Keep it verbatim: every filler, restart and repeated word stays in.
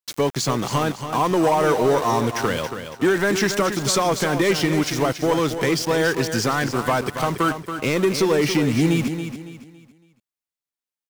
Focus on the hunt, on the water, or on the trail. Your adventure starts with a solid foundation, which is why Forlo's base layer is designed to provide the comfort and insulation you need